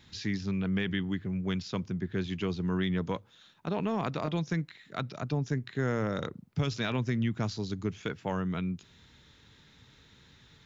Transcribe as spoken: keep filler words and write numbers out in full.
season and maybe we can win something because you're Jose Mourinho. But I don't know. I, I don't think. I, I don't think. Uh, personally, I don't think Newcastle's a good fit for him. And